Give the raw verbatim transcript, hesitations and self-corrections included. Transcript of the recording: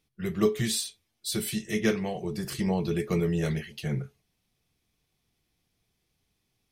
Le blocus se fit également au détriment de l'économie américaine.